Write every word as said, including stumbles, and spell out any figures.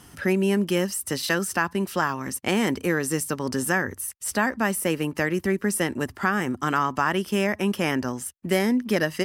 premium gifts to show-stopping flowers, and irresistible desserts. Start by saving thirty-three percent with Prime on all body care and candles. Then get a